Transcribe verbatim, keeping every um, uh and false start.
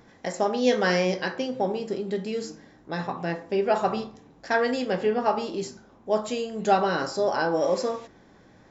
as for me my I think for me to introduce my my favourite hobby currently my favourite hobby is watching drama so I will also